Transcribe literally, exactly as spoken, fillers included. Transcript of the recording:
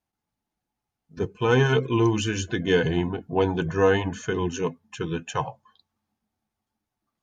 The player loses the game when the drain fills up to the top.